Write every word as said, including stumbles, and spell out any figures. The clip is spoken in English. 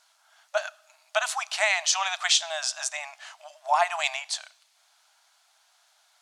But, but if we can, surely the question is, is then, why do we need to?